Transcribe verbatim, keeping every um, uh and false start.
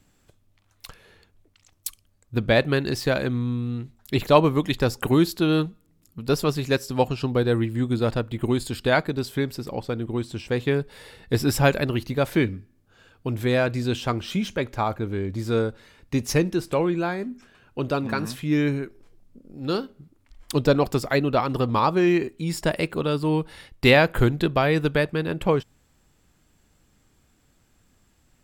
The Batman ist ja im, ich glaube wirklich das größte, das, was ich letzte Woche schon bei der Review gesagt habe, die größte Stärke des Films ist auch seine größte Schwäche. Es ist halt ein richtiger Film. Und wer diese Shang-Chi-Spektakel will, diese dezente Storyline und dann mhm. ganz viel, ne? Und dann noch das ein oder andere Marvel-Easter Egg oder so, der könnte bei The Batman enttäuscht.